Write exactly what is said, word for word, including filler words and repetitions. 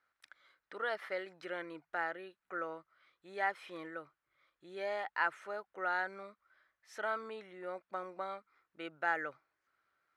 Turefel jirani pari klo iya fien lo ye afue kloanu sran million kpangban be balo.